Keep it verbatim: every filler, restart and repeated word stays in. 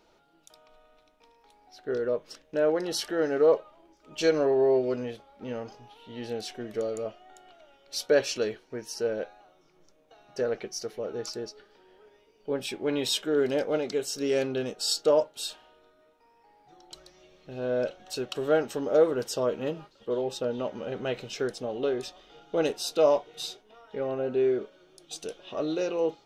Screw it up. Now when you're screwing it up, general rule when you you know using a screwdriver, especially with uh, delicate stuff like this, is once you, when you're screwing it, when it gets to the end and it stops, uh, to prevent from over the tightening, but also not making sure it's not loose. When it stops, you want to do just a, a little